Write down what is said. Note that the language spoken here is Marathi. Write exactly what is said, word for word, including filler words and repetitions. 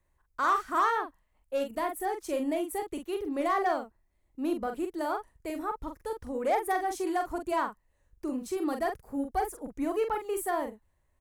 आहा! एकदाचं चेन्नईचं तिकीट मिळालं. मी बघितलं तेव्हा फक्त थोड्याच जागा शिल्लक होत्या. तुमची मदत खूपच उपयोगी पडली, सर.